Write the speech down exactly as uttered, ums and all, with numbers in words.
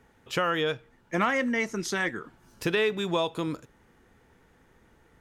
Acharya. And I am Nathan Sager. Today we welcome